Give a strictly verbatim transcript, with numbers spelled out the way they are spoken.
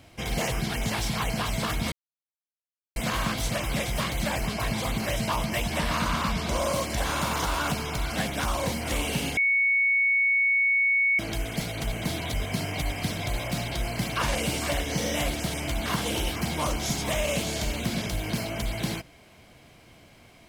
Eigentlich, Stich.